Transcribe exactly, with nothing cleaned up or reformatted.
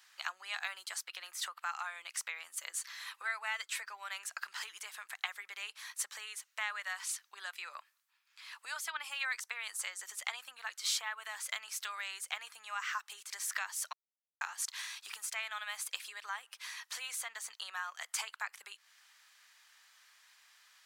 and we are only just beginning to talk about our own experiences. We're aware that trigger warnings are completely different for everybody, so please bear with us. We love you all. We also want to hear your experiences. If there's anything you'd like to share with us, any stories, anything you are happy to discuss on the podcast, you can stay anonymous if you would like. Please send us an email at takebackthebeat.